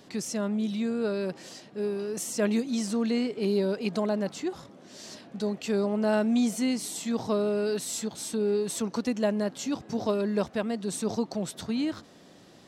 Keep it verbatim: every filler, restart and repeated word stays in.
que c'est un milieu, euh, euh, c'est un lieu isolé et, euh, et dans la nature. Donc euh, on a misé sur, euh, sur, ce, sur le côté de la nature pour euh, leur permettre de se reconstruire.